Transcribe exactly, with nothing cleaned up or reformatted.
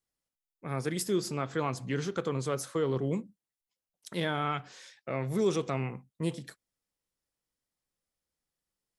зарегистрировался на фриланс-бирже, которая называется эф эл точка ру, выложил там некий